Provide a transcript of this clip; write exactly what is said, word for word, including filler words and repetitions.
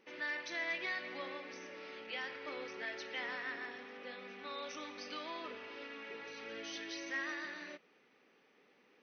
Znaczenia głos, jak poznać prawdę w morzu bzdur, usłyszysz sam.